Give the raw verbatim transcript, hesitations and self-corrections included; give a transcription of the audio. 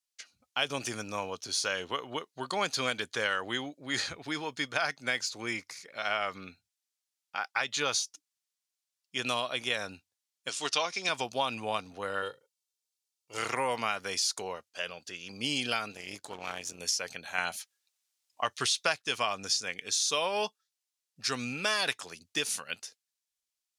I don't even know what to say. We're, we're we're going to end it there. We we we will be back next week. Um, I, I just, you know, again, if we're talking of a one-one where Roma they score a penalty, Milan they equalize in the second half, our perspective on this thing is so dramatically different